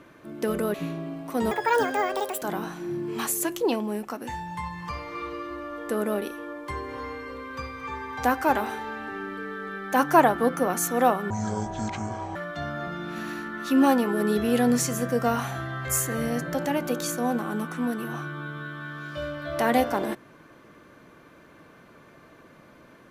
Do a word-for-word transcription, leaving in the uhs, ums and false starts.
ドロリ、この心に音を当てるとしたら真っ先に思い浮かぶドロリ。だからだから僕は空を見上げる。今にも鈍色の雫がずーっと垂れてきそうなあの雲には誰かの